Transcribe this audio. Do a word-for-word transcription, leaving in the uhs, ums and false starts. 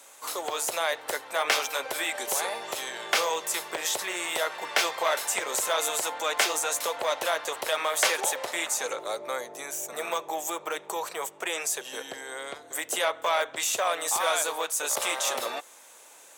Его знает, как нам нужно двигаться. Роути пришли, я купил квартиру. Сразу заплатил за сто квадратов прямо в сердце Питера. Одно единственное. Не могу выбрать кухню в принципе. Ведь я пообещал не связываться с китченом.